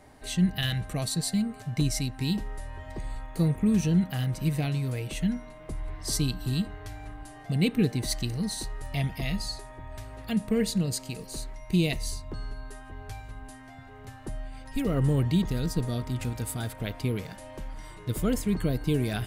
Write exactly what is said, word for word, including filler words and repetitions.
and processing, D C P, conclusion and evaluation, C E, manipulative skills, M S, and personal skills, P S. Here are more details about each of the five criteria. The first three criteria